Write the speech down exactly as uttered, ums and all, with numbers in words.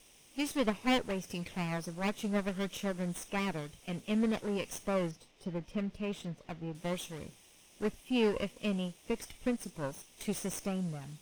His were the heart-wasting trials of watching over her children scattered and imminently exposed to the temptations of the adversary, with few, if any, fixed principles to sustain them.